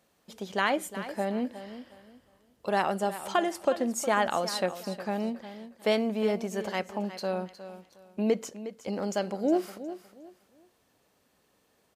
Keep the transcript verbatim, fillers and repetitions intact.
richtig leisten können oder unser volles Potenzial ausschöpfen können, wenn wir diese drei Punkte mit in unserem Beruf